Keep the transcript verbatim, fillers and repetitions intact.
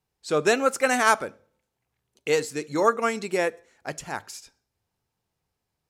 So then what's going to happen is that you're going to get a text